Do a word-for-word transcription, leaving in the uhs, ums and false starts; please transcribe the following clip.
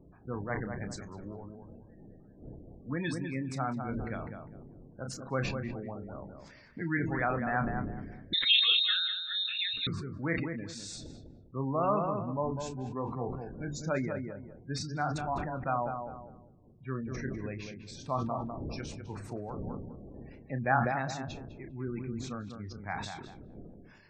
the recompense of reward. When is the end time going to come? That's the question people want to know. Let me read it for you out of Matthew. Wickedness. The love of most will grow cold. Let me just tell you, this is not talking about during the tribulation. This is talking about just before. And that passage, it really concerns me as a pastor.